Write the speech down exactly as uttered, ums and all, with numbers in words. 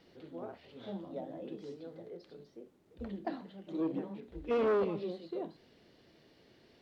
Tu vois, il y a un deuxième. Est-ce que c'est? Très bien. Et bien sûr.